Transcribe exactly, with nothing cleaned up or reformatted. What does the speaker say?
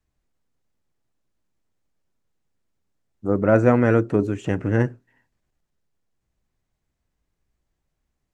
O Brasil é o melhor de todos os tempos, né?